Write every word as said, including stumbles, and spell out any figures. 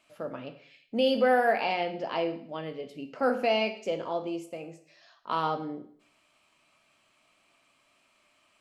for my neighbor, and I wanted it to be perfect and all these things. Um,